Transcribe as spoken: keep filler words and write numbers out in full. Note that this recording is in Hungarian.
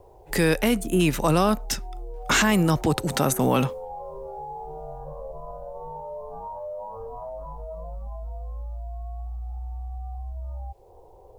Egy év alatt hány napot utazol?